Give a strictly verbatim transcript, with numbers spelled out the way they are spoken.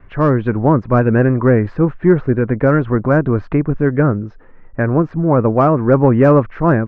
charged at once by the men in gray so fiercely that the gunners were glad to escape with their guns, and once more the wild rebel yell of triumph